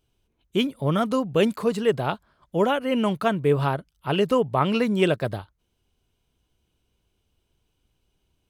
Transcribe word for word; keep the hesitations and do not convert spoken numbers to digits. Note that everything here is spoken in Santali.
ᱤᱧ ᱚᱱᱟ ᱫᱚ ᱵᱟᱹᱧ ᱠᱷᱚᱡ ᱞᱮᱫᱟ ᱾ ᱚᱲᱟᱜ ᱨᱮ ᱱᱚᱝᱠᱟᱱ ᱵᱮᱣᱦᱟᱨ ᱟᱞᱮ ᱫᱚ ᱵᱟᱝ ᱞᱮ ᱧᱮᱞ ᱟᱠᱟᱫᱟ ᱾